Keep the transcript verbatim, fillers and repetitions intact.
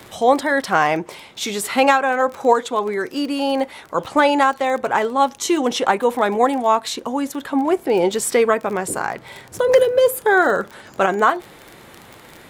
whole entire time. She'd just hang out on our porch while we were eating or playing out there. But I love too, when she, I go for my morning walk, she always would come with me and just stay right by my side. So I'm gonna miss her. But I'm not